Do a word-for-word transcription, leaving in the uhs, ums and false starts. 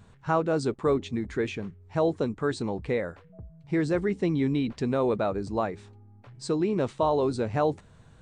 How does approach nutrition, health and personal care? Here's everything you need to know about his life. Selena follows a health